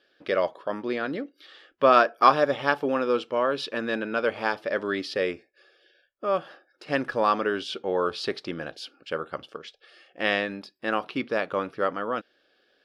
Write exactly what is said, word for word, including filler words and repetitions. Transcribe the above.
get all crumbly on you. But I'll have a half of one of those bars and then another half every, say, oh, ten kilometers or sixty minutes, whichever comes first. And, and I'll keep that going throughout my run.